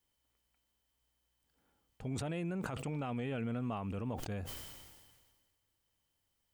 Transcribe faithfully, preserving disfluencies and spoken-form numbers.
동산에 있는 각종 나무의 열매는 마음대로 먹되